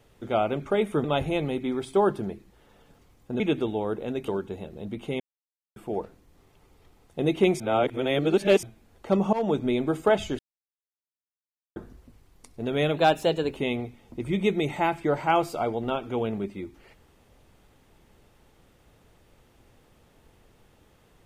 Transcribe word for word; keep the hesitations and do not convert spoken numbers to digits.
God and pray for him, my hand may be restored to me. And they pleaded the Lord, and they restored to him, and became before. And the king said, now, when I am of this head, come home with me and refresh yourself. And the man of God said to the king, if you give me half your house, I will not go in with you.